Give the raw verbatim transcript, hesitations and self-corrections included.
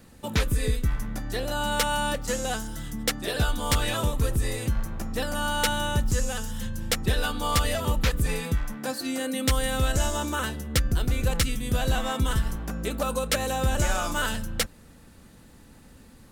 ukwiti jela jela jela moyo ukwiti jela jela jela moyo ukwiti kasuya ni moya balava mal amiga T V balava mal ikwago pela balava mal